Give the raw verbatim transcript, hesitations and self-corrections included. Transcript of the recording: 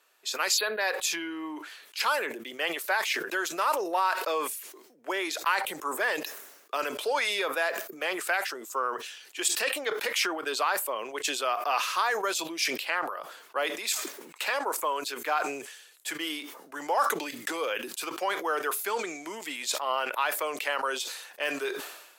and I send that to China to be manufactured, there's not a lot of ways I can prevent an employee of that manufacturing firm just taking a picture with his iPhone, which is a, a high-resolution camera, right? These camera phones have gotten to be remarkably good to the point where they're filming movies on iPhone cameras, and the